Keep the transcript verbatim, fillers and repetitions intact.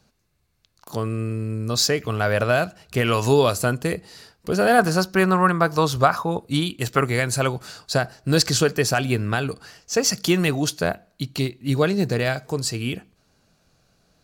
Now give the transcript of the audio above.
con, no sé, con la verdad, que lo dudo bastante, pues adelante, estás perdiendo un running back dos bajo y espero que ganes algo. O sea, no es que sueltes a alguien malo. ¿Sabes a quién me gusta y que igual intentaría conseguir?